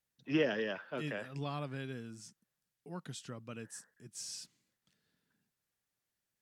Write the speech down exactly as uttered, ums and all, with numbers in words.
Yeah, yeah, okay. It, a lot of it is orchestra, but it's it's